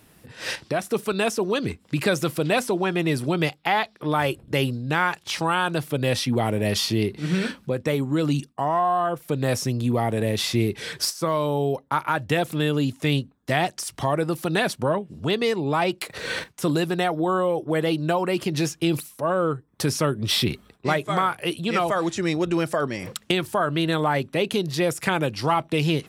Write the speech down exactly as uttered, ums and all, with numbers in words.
That's the finesse of women, because the finesse of women is women act like they not trying to finesse you out of that shit, mm-hmm. but they really are finessing you out of that shit. So I, I definitely think that's part of the finesse, bro. Women like to live in that world where they know they can just infer to certain shit. Like infer. my, you know, infer. What you mean? What do infer mean? Infer meaning like they can just kind of drop the hint.